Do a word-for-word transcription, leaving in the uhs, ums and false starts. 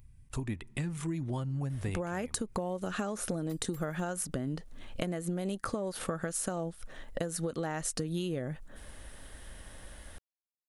So did everyone when they Bride came. took all the house linen to her husband, and as many clothes for herself as would last a year.